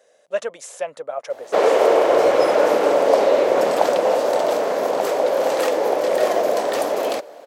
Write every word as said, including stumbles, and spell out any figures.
Let her be sent about her business.